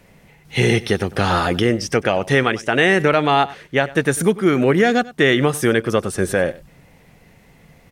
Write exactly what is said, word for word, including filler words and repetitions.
平家とか源氏とかをテーマにしたねドラマやっててすごく盛り上がっていますよね、久保田先生。